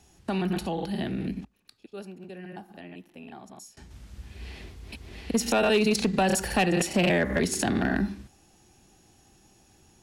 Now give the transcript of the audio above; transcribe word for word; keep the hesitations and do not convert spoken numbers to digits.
someone told him he wasn't good enough at anything else. His father used to buzz cut his hair every summer.